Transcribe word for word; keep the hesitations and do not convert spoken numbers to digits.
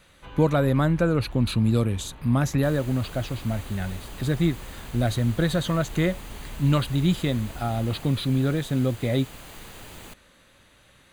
por la demanda de los consumidores, más allá de algunos casos marginales. Es decir, las empresas son las que nos dirigen a los consumidores en lo que hay